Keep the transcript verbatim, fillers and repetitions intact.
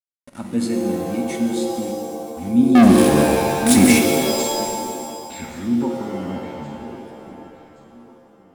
a bezedné věčnosti míň příště hluboko